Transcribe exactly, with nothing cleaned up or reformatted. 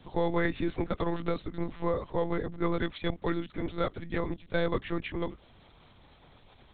Huawei Assistant, который уже доступен в Huawei App Gallery всем пользователям за пределами Китая, вообще очень много.